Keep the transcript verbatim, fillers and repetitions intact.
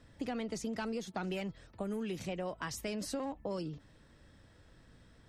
prácticamente sin cambios o también con un ligero ascenso hoy.